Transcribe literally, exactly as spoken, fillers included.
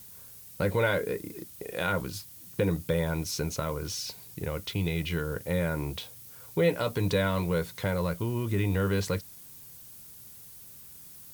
Like when I, I was been in bands since I was, you know, a teenager, and went up and down with kind of like, ooh, getting nervous. Like